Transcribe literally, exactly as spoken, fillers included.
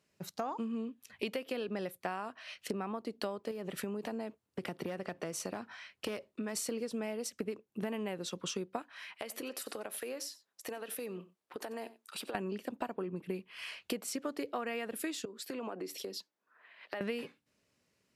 Αυτό. Mm-hmm. Είτε και με λεφτά. Θυμάμαι ότι τότε η αδερφή μου ήταν δεκατρία δεκατέσσερα και μέσα σε λίγες μέρες, επειδή δεν ενέδωσε όπως σου είπα, έστειλε τις φωτογραφίες στην αδερφή μου, που ήταν, όχι απλά ανήλικη, ήταν πάρα πολύ μικρή. Και της είπα ότι ωραία, η αδερφή σου, στείλω μου αντίστοιχες. Δηλαδή,